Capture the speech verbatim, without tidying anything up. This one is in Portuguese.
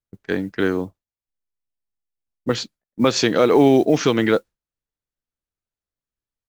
Ok, incrível. Mas, mas sim, olha, o, um filme engra...